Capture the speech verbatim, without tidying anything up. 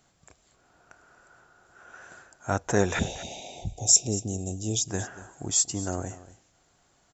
отель последней надежды устиновой